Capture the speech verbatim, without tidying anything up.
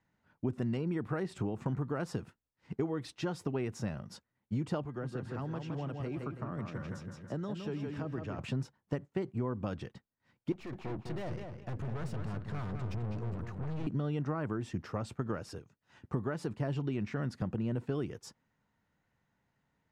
with the Name Your Price tool from Progressive. It works just the way it sounds. You tell Progressive, Progressive how much how you want to pay, pay for car insurance, insurance and they'll, and they'll show you coverage options that fit your budget. Get your quote today at Progressive dot com to join the over twenty-eight million drivers who trust Progressive. Progressive Casualty Insurance Company and Affiliates.